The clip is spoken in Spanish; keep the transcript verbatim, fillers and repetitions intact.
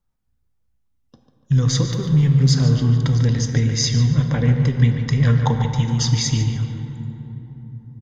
Los otros miembros adultos de la expedición aparentemente han cometido suicidio.